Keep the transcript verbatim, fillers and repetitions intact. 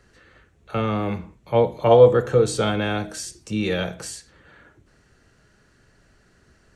um, all, all over cosine x dx.